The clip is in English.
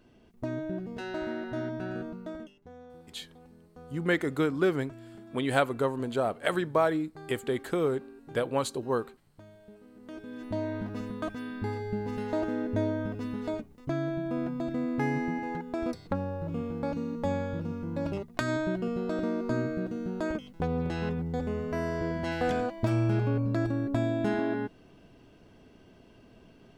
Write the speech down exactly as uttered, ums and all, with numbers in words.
You make a good living when you have a government job. Everybody, if they could, that wants to work.